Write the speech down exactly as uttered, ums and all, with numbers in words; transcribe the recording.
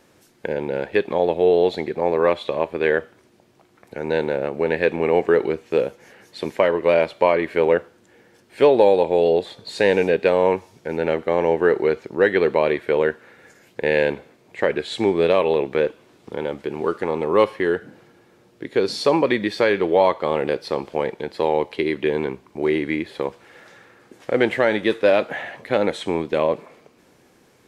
and uh, hitting all the holes and getting all the rust off of there. And then uh, went ahead and went over it with uh, some fiberglass body filler. Filled all the holes, sanding it down, and then I've gone over it with regular body filler and tried to smooth it out a little bit. And I've been working on the roof here because somebody decided to walk on it at some point. It's all caved in and wavy, so I've been trying to get that kind of smoothed out.